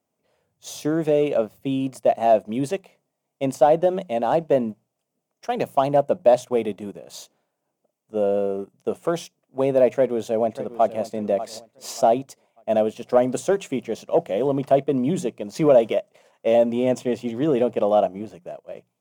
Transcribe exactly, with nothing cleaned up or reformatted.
survey of feeds that have music inside them, and I've been trying to find out the best way to do this. The the first way that I tried was I went to the Podcast Index site, and I was just trying the search feature. I said, okay, let me type in music and see what I get. And the answer is you really don't get a lot of music that way.